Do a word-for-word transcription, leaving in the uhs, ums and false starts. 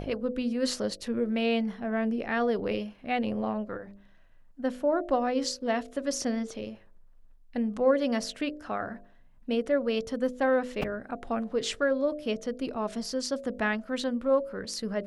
it would be useless to remain around the alleyway any longer. The four boys left the vicinity and, boarding a streetcar, made their way to the thoroughfare upon which were located the offices of the bankers and brokers who had